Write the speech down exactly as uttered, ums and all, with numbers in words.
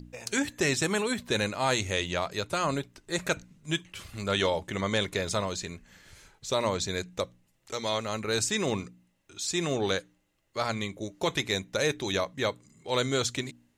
Yhteisiä, meillä on yhteinen aihe ja, ja tämä on nyt ehkä nyt, no joo, kyllä mä melkein sanoisin, sanoisin että tämä on Andre sinun, sinulle vähän niin kuin kotikenttäetu ja, ja olen myöskin